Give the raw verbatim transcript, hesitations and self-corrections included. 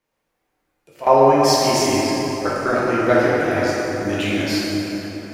The following species are currently recognized in the genus.